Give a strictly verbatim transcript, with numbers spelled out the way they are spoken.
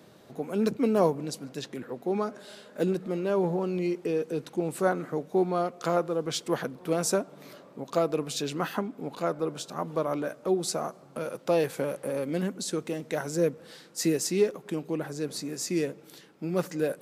اللي نتمناه بالنسبة لتشكيل الحكومة، اللي نتمناه هو أن تكون فعلا حكومة قادرة باش توحد التوانسة، وقادرة باش تجمعهم، وقادرة باش تعبر على أوسع طائفة منهم، سواء كان كأحزاب سياسية أو كي نقول أحزاب سياسية ممثلة